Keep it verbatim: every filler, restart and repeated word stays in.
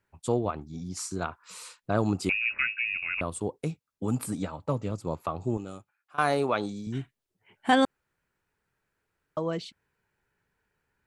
周婉仪医师啊，来我们节目聊说，哎，蚊子咬到底要怎么防护呢？嗨，婉仪 ，Hello， 我是